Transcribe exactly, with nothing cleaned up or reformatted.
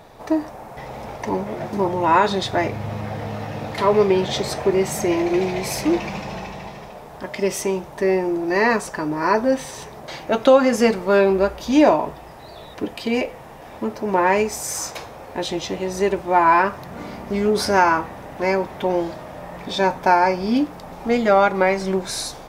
Então, vamos lá, a gente vai calmamente escurecendo isso, acrescentando, né, as camadas. Eu tô reservando aqui, ó, porque quanto mais a gente reservar e usar, né, o tom que já tá aí, melhor, mais luz.